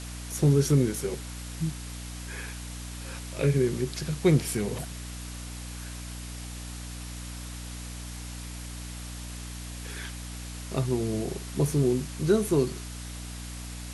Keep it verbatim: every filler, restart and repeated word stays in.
存在するんですよ。あれね、めっちゃかっこいいんですよ。あの、まあ、その、ジャズを